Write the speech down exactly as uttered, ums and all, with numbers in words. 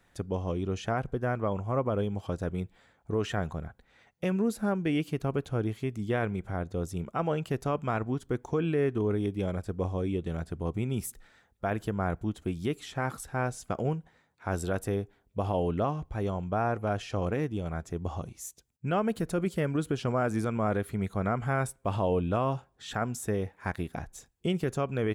بهایی رو شرح بدن و اونها رو برای مخاطبین روشن کنن. امروز هم به یک کتاب تاریخی دیگر میپردازیم، اما این کتاب مربوط به کل دوره دیانت بهایی یا دیانت بابی نیست، بلکه مربوط به یک شخص هست و اون حضرت بهاءالله پیامبر و شارع دیانت بهایی است. نام کتابی که امروز به شما عزیزان معرفی میکنم هست بهاءالله شمس حقیقت. این کتاب نوشته